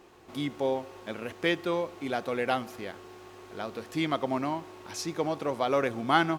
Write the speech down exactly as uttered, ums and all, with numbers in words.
equipo, el respeto y la tolerancia, la autoestima, como no, así como otros valores humanos